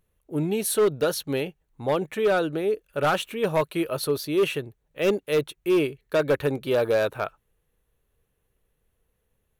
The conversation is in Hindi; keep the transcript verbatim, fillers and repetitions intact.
उन्नीस सौ दस में मॉन्ट्रियल में राष्ट्रीय hockey association, N H A का गठन किया गया था।